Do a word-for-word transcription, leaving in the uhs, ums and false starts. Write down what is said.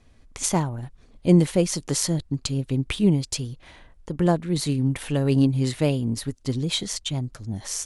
This hour, in the face of the certainty of impunity, the blood resumed flowing in his veins with delicious gentleness.